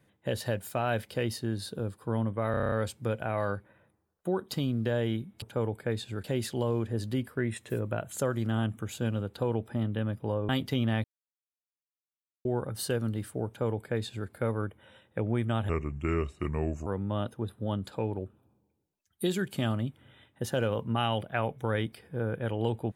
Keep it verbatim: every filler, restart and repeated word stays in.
has had five cases of coronavirus, but our fourteen-day total cases or case load has decreased to about thirty-nine percent of the total pandemic load. nineteen active, four of seventy-four total cases recovered, and we've not had a death in over a month with one total. Izard County has had a mild outbreak uh, at a local